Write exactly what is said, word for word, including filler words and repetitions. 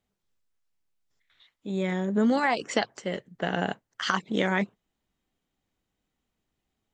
Yeah, the more I accept it, the happier I